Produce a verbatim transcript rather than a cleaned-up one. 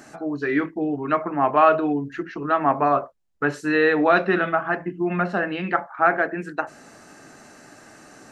وزيكم وبناكل مع بعض ونشوف شغلنا مع بعض. بس وقت لما حد فيهم مثلا ينجح في حاجه هتنزل تحت